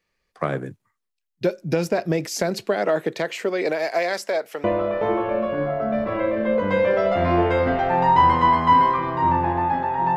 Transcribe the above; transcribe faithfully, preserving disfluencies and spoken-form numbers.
private. D- does that make sense, Brad, architecturally? And I, I asked that from...